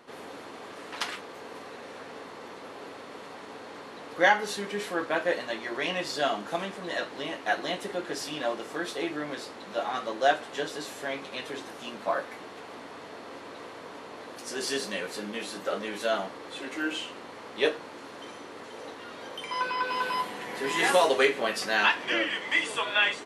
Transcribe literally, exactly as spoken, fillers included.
Grab the sutures for Rebecca in the Uranus Zone. Coming from the Atlant Atlantica Casino, the first aid room is the, on the left just as Frank enters the theme park. So this is new. It's a new, a new zone. Sutures? Yep. So we should just follow the waypoints now. I needed me some nice